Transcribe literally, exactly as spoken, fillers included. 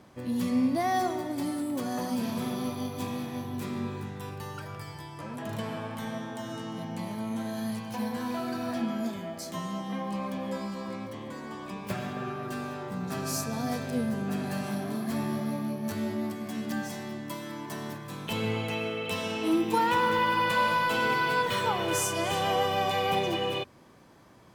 You know who I am. I know I can't let you just slide through my hands. And wild horses